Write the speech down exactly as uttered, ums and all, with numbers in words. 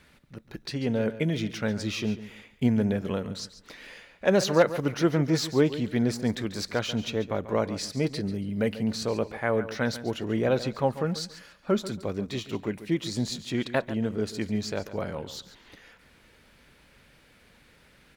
the Paterno energy transition in the Netherlands. And that's a wrap for The Driven this week. You've been listening to a discussion chaired by Bridie Smith in the Making Solar Powered Transport a Reality conference, hosted by the Digital Grid Futures Institute at the University of New South Wales.